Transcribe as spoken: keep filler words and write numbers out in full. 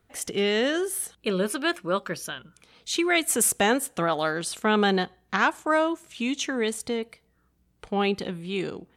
Next is Elizabeth Wilkerson. She writes suspense thrillers from an Afro-futuristic point of view.